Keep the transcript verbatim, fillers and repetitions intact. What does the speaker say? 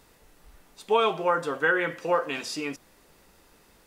Spoil boards are very important in C N C.